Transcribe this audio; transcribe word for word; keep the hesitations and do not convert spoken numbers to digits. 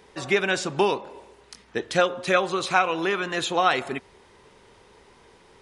has given us a book that tell, tells us how to live in this life. And